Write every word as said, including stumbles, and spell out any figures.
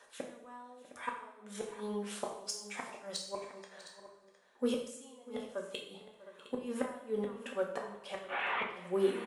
Farewell, proud, vain, false, treacherous world. We have seen enough of thee. We value not what thou canst give we.